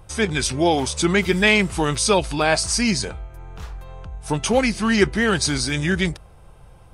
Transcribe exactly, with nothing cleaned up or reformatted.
fitness woes to make a name for himself last season. From twenty-three appearances in Jurgen